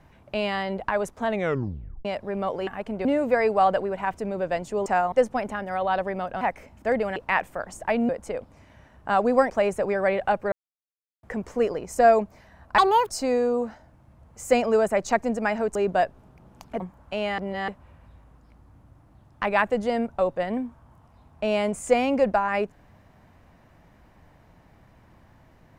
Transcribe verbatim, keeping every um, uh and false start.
and I was planning it remotely. I can do knew very well that we would have to move eventually. So at this point in time, there were a lot of remote. Heck, they're doing it at first. I knew it too. Uh, we weren't in a place that we were ready to uproot completely. So I moved to Saint Louis. I checked into my hotel, but and uh, I got the gym open and saying goodbye